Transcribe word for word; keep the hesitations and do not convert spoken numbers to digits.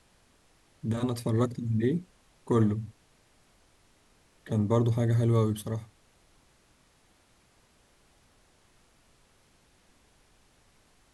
ده انا اتفرجت عليه كله. كان برضو حاجة حلوة أوي بصراحة.